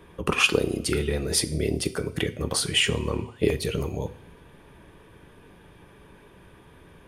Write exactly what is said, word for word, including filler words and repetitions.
Прошлой неделе на сегменте, конкретно посвященном ядерному